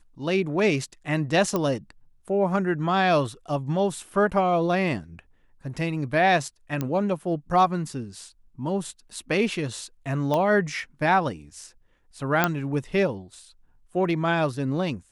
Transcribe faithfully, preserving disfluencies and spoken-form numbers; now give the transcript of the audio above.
laid waste and desolate four hundred miles of most fertile land, containing vast and wonderful provinces, most spacious and large valleys, surrounded with hills, forty miles in length,